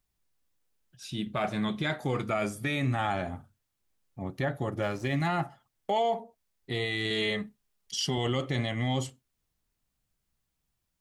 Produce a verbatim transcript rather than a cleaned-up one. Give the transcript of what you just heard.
Sí, parce, no te acordás de nada. No te acordás de nada. O eh, solo tener nuevos.